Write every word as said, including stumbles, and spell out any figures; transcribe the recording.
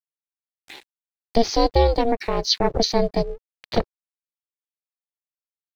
The Southern Democrats represented the